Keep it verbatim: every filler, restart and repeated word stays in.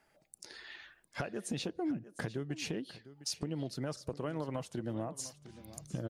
Haideți să începem, ca de obicei, să punem mulțumesc patronilor noștri minunați